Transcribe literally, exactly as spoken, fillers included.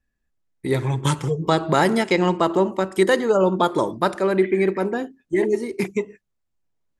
Yang lompat-lompat banyak yang lompat-lompat. Kita juga lompat-lompat kalau di pinggir pantai. Iya nggak sih?